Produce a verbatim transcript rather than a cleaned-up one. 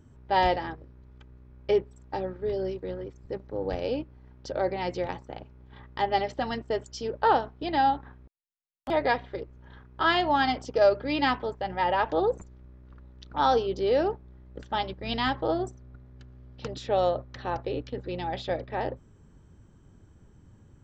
but um, it's a really, really simple way to organize your essay. And then if someone says to you, oh, you know, paragraph fruits, I want it to go green apples, then red apples, all you do is find your green apples, control copy, because we know our shortcut,